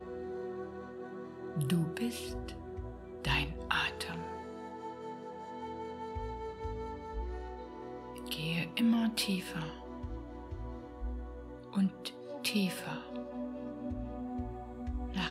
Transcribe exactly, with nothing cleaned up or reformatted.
Du bist dein Atem. Gehe immer tiefer und tiefer